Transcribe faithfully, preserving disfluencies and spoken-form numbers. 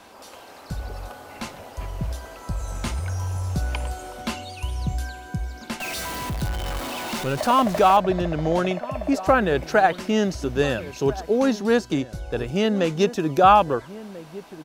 When a tom's gobbling in the morning, he's trying to attract hens to them, so it's always risky that a hen may get to the gobbler